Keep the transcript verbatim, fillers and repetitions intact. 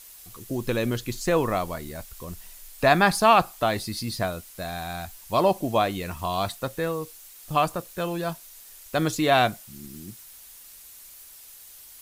kuuntelee myöskin seuraavan jatkon. Tämä saattaisi sisältää valokuvaajien haastatel- haastatteluja, tämmöisiä